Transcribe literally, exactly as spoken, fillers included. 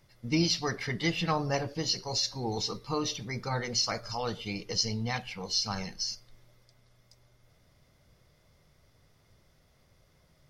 These were traditional metaphysical schools opposed to regarding psychology as a natural science.